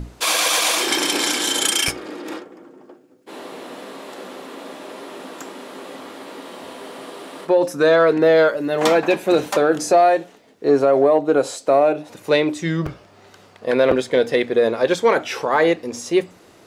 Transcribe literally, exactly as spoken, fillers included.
Bolts there and there, and then what I did for the third side is I welded a stud, the flame tube, and then I'm just going to tape it in. I just want to try it and see if